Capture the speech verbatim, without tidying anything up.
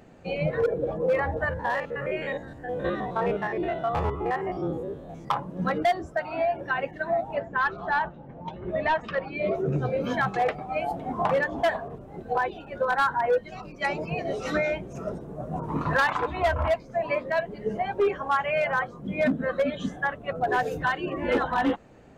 निरंतर मंडल स्तरीय कार्यक्रमों के साथ साथ जिला स्तरीय समीक्षा बैठकें निरंतर पार्टी के द्वारा आयोजित की जाएंगी, जिसमें राष्ट्रीय अध्यक्ष से लेकर जितने भी हमारे राष्ट्रीय प्रदेश स्तर के पदाधिकारी हैं, हमारे